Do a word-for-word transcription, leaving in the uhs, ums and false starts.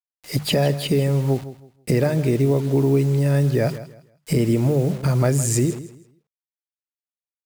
ekya kyenvu era ng'eri waggulu w'ennyanja erimu amazzi